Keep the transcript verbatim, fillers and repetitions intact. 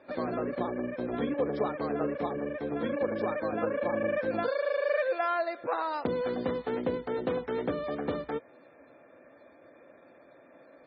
lollipop. Do you wanna try my lollipop? Do you wanna try my lollipop? Lollipop.